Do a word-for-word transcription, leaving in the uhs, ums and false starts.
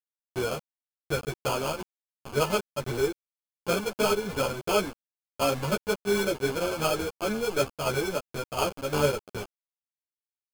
कर्मचारी जानकारी और महत्वपूर्ण विवरण अन्य दस्तावेज अपने साथ बनाए रखते